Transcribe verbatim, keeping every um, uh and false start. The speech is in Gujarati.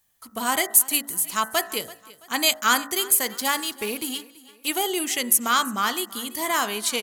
ભારત સ્થિત સ્થાપત્ય અને આંતરિક સજ્જાની પેઢી ઇવોલ્યુશન્સમાં માલિકી ધરાવે છે.